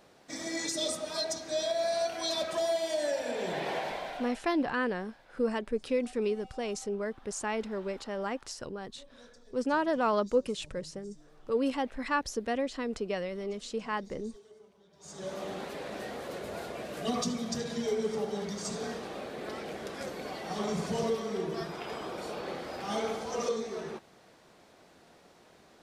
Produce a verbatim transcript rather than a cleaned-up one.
My friend Anna, who had procured for me the place and work beside her which I liked so much, was not at all a bookish person, but we had perhaps a better time together than if she had been. Not to take you away from your desire. I will follow you. I will follow you.